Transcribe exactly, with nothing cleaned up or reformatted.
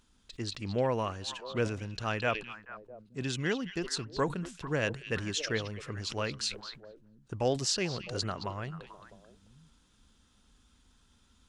is demoralized rather than tied up. It is merely bits of broken thread that he is trailing from his legs. The bold assailant does not mind.